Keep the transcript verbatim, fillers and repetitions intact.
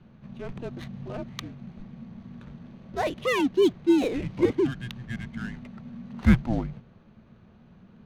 Just have a question. Like, hey, take this! Didn't get a drink. Good boy.